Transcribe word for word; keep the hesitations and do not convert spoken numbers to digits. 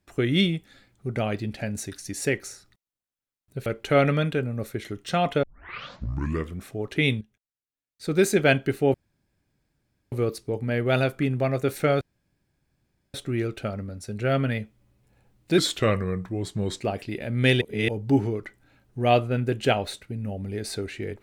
Breuil, who died in ten sixty-six. The third tournament in an official charter, eleven fourteen. So this event before Würzburg may well have been one of the first real tournaments in Germany. This tournament was most likely a melee or buhud, rather than the joust we normally associate